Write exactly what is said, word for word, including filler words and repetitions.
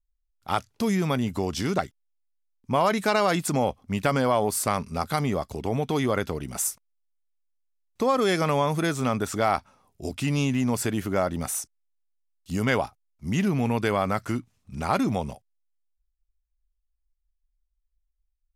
あっという間にごじゅう代。周りからはいつも見た目はおっさん、中身は子供と言われております。とある映画のワンフレーズなんですが、お気に入りのセリフがあります。夢は見るものではなくなるもの。